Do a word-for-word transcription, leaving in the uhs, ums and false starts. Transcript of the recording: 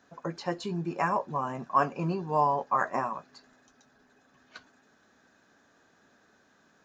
or touching the outline on any wall are out.